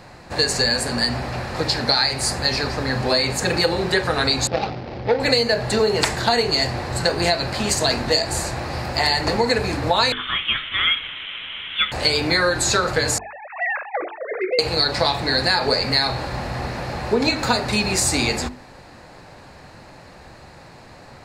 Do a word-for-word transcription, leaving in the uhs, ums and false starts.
this is, and then put your guides, measure from your blade. It's going to be a little different on each side. What we're going to end up doing is cutting it so that we have a piece like this. And then we're going to be lining a mirrored surface, making our trough mirror that way. Now, when you cut P V C, it's